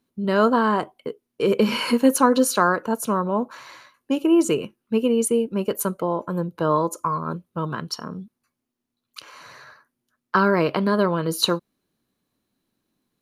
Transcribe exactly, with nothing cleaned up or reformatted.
Know that I if it's hard to start, that's normal. Make it easy. Make it easy, make it simple, and then build on momentum. Alright, another one is to